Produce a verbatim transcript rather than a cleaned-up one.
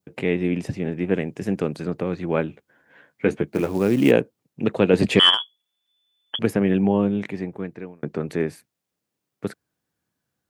que hay civilizaciones diferentes, entonces no todo es igual respecto a la jugabilidad, lo cual hace chévere, pues también el modo en el que se encuentre uno. Entonces, pues